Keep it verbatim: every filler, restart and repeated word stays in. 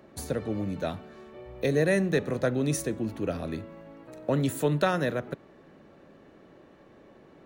nostra comunità e le rende protagoniste culturali. Ogni fontana è rappresentata